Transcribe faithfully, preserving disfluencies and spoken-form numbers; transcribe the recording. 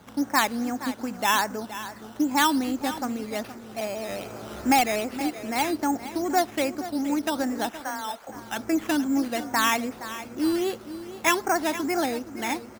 com carinho, com cuidado, que realmente a família é, merece, né? Então, tudo é feito com muita organização, pensando nos detalhes, e é um projeto de lei, né?